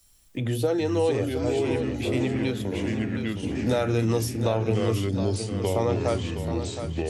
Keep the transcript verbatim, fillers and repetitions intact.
E, güzel yanı o Güzel ya. yanı Her o şeyini, yani. Her şeyini şeyini biliyorsun. şeyini biliyorsun. Nerede nasıl davranılır Nerede nasıl sana karşı. davranılır sana karşı.